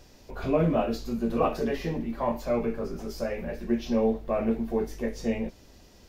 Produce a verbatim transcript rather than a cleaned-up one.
Coloma, this is the deluxe edition. You can't tell because it's the same as the original, but I'm looking forward to getting